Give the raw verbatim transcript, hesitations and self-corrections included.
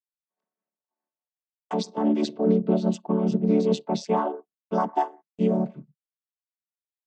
Estan disponibles els colors gris espacial, plata i or.